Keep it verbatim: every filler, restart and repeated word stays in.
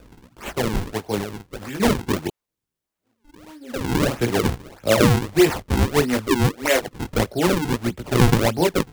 Здесь движение будет не такое, будет такое работать.